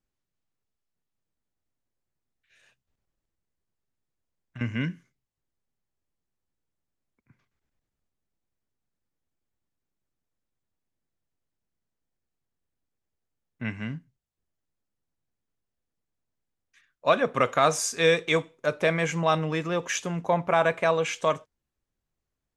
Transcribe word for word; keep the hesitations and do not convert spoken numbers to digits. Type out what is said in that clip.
Uhum. Uhum. Olha, por acaso, eh, eu até mesmo lá no Lidl eu costumo comprar aquelas tortas